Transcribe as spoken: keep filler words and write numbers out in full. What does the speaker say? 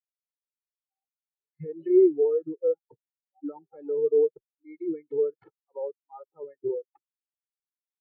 Henry Wadsworth Longfellow wrote Lady Wentworth about Martha Wentworth.